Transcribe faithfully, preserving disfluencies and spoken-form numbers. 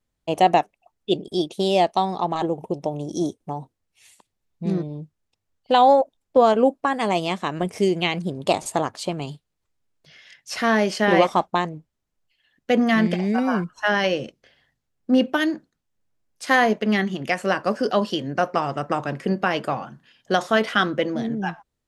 ไหนจะแบบสินอีกที่จะต้องเอามาลงทุนตรงนี้อีกเนาะอืมอืมแล้วตัวรูปปั้นอะไรเงี้ยค่ะมันคืองานหินแกะสลักใช่ไหมใช่ใช่หรือว่าเขาปั้นเป็นงาอืนแกะสลักมใช่มีปั้นใช่เป็นงานหินแกะสลักก็คือเอาหินต่อต่อต่อต่อกันขึ้นไปก่อนแล้วค่อยทำเป็นเหอืมมือนแบบ